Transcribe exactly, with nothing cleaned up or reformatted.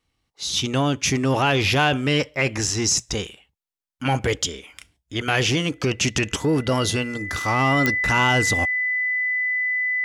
Sinon, tu n'auras jamais existé. Mon petit, imagine que tu te trouves dans une grande case ronde.